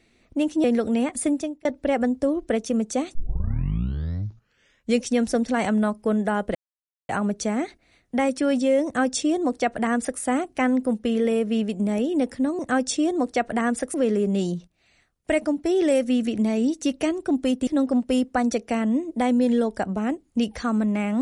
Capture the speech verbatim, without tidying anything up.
នាងខ្ញុំលោកអ្នកសិនចឹងគិតព្រះបន្ទូលព្រះជាម្ចាស់យើងខ្ញុំសូមថ្លែងអំណរគុណដល់ព្រះអង្គម្ចាស់ដែលជួយយើងឲ្យឈានមកចាប់ផ្ដើមសិក្សាកាន់គម្ពីរលេវីវិន័យនៅក្នុងឲ្យឈានមកចាប់ផ្ដើមសិក្សាវេលានេះព្រះគម្ពីរលេវីវិន័យជាកាន់គម្ពីរទីក្នុងគម្ពីរបញ្ចកੰដែលមានលោកុបាតនិខមណាំង